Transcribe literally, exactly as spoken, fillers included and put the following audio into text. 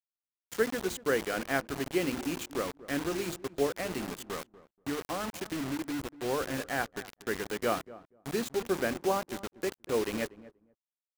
Trigger the spray gun after beginning each stroke and release before ending the stroke. Your arm should be moving before and after to trigger the gun. This will prevent blotches of thick coating at